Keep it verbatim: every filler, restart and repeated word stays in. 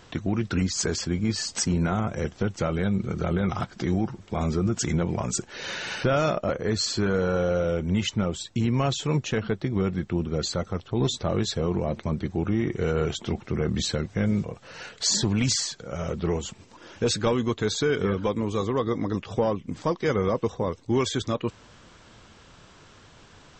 ტიკური დღის წესრიგის წინა ერთ-ერთ ძალიან ძალიან აქტიურ პლანზე და წინა პლანზე. და ეს ნიშნავს იმას, რომ ჩეხეთი გვერდით უდგას საქართველოს თავის ევროატლანტიკური სტრუქტურებისაგან სვლის დროს. ეს გავიგოთ ესე ბატონო ზაზრო, მაგალითად ხვალ ხვალ კი არა, რატო ხვალ? უელსის ნატო